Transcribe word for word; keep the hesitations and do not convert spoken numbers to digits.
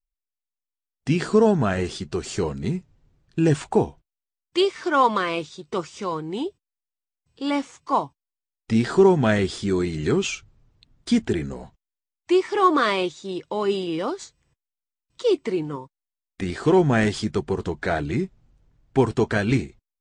Τι χρώμα έχει το χιόνι? Λευκό. Τι χρώμα έχει το χιόνι? Λευκό. Τι χρώμα έχει ο ήλιος? Κίτρινο. Τι χρώμα έχει ο ήλιος? Κίτρινο. Τι χρώμα έχει το πορτοκάλι? Πορτοκαλί.